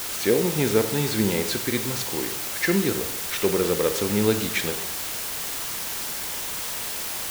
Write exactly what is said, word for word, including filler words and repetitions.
Целом внезапно извиняется перед Москвой. В чем дело? Чтобы разобраться в нелогичных